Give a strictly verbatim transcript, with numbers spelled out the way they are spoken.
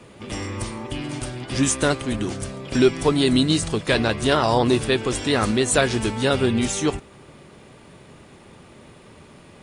Justin Trudeau, le Premier ministre canadien, a en effet posté un message de bienvenue sur